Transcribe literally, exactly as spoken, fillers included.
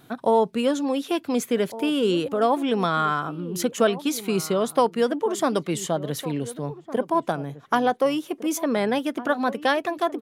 ο οποίος μου είχε εκμυστηρευτεί πρόβλημα σεξουαλικής φύσεως, το οποίο δεν μπορούσε να το πει στους άντρες φίλους του. Τρεπότανε. Αλλά το είχε πει σε μένα γιατί πραγματικά ήταν κάτι